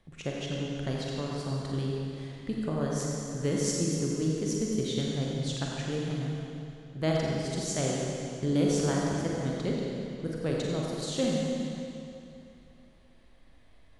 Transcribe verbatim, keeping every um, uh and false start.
objection will be placed horizontally because this is the weakest position they can structurally have. That is to say, less light is admitted with greater loss of strength.